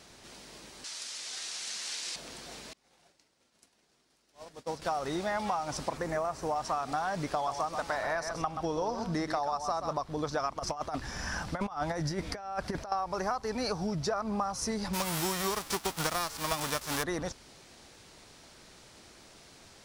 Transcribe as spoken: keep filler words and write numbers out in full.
Betul sekali, memang seperti inilah suasana di kawasan T P S enam puluh di kawasan Lebak Bulus, Jakarta Selatan. Memang jika kita melihat ini hujan masih mengguyur cukup deras. Memang hujan sendiri ini